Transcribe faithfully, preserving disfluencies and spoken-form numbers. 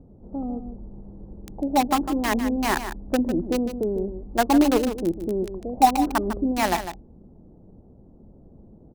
เออกูคงต้องทำงานที่เนี่ยจนถึงสิ้นปีแล้วก็ไม่รู้อีกกี่ปีกูคงต้องทำที่เนี่ยแหละ